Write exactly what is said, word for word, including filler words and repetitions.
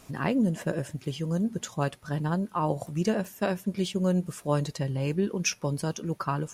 In eigenen Veröffentlichungen betreut Brennan auch Wiederveröffentlichungen befreundeter Label und sponsert lokale